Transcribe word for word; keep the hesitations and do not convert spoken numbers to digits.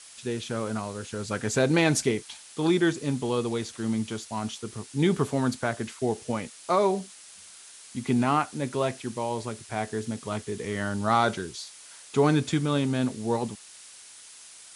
today's show and all of our shows. Like I said, Manscaped, the leaders in below the waist grooming, just launched the pro- new Performance Package four point oh. You cannot neglect your balls like the Packers neglected Aaron Rodgers. Join the two million men worldwide